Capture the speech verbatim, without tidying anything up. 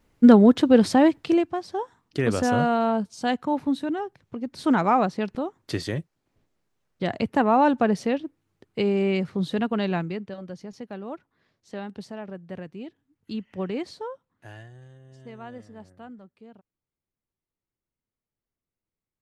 entiendo mucho, pero ¿sabes qué le pasa? ¿Qué le O pasa? sea, ¿sabes cómo funciona? Porque esto es una baba, ¿cierto? Sí, sí. Ya, esta baba al parecer eh, funciona con el ambiente, donde si hace calor se va a empezar a re- derretir y por eso se va Ah. desgastando. Qué